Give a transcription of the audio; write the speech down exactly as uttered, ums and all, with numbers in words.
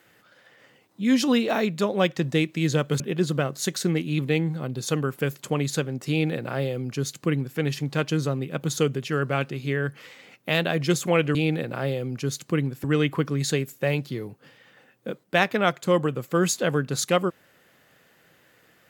Usually, I don't like to date these episodes. It is about six in the evening on December fifth, twenty seventeen, and I am just putting the finishing touches on the episode that you're about to hear. And I just wanted to, and I am just putting the really quickly say thank you. Back in October, the first ever Discover